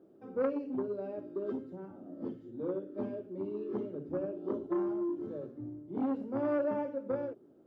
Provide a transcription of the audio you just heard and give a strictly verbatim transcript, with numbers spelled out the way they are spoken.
Baby left the town. She looked at me in a terrible frown. She said, "You smell like a bird."